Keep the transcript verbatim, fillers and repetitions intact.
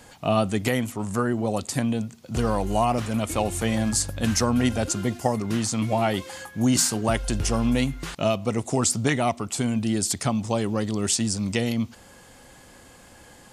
Uh, the games were very well attended. There are a lot of N F L fans in Germany. That's a big part of the reason why we selected Germany. Uh, but of course, the big opportunity is to come play a regular season game.